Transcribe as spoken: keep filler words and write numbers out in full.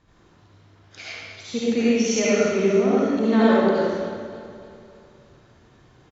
Хиты всех времен и народов.